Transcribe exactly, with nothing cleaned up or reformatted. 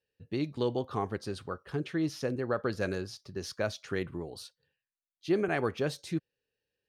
Big global conferences where countries send their representatives to discuss trade rules. Jim and I were just too